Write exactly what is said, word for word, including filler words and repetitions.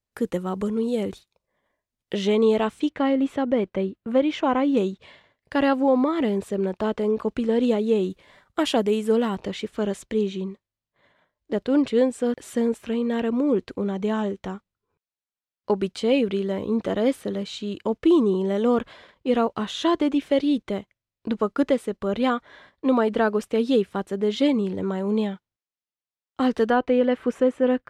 câteva bănuieli. Jenny era fiica Elisabetei, verișoara ei, care a avut o mare însemnătate în copilăria ei, așa de izolată și fără sprijin. De atunci însă se înstrăinară mult una de alta. Obiceiurile, interesele și opiniile lor erau așa de diferite, după câte se părea, numai dragostea ei față de Jenny le mai unea. Altădată ele fuseseră